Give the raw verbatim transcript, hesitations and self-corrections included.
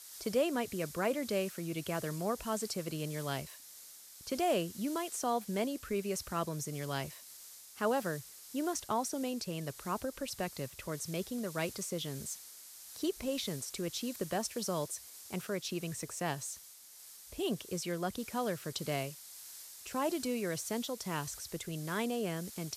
Today might be a brighter day for you to gather more positivity in your life. Today, you might solve many previous problems in your life. However, you must also maintain the proper perspective towards making the right decisions. Keep patience to achieve the best results and for achieving success. Pink is your lucky color for today. Try to do your essential tasks between nine a m and